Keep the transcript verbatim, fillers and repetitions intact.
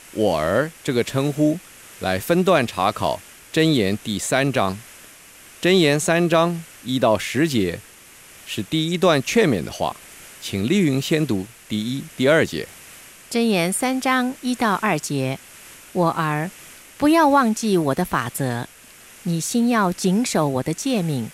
我儿这个称呼，来分段查考箴言第三章。箴言三章一到十节是第一段劝勉的话，请丽云先读第一、第二节。箴言三章一到二节，我儿，不要忘记我的法则，你心要谨守我的诫命，